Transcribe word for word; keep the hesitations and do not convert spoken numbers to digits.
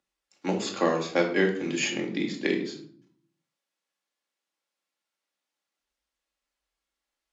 Most cars have air conditioning these days.